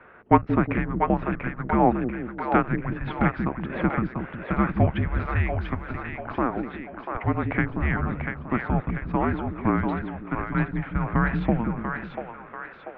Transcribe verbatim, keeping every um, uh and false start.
Once I came upon him in the garden, standing with his face up to his face, and I thought he was seeing something clouds. When I came near, I saw that his eyes were closed, and it made me feel very solemn, very solemn.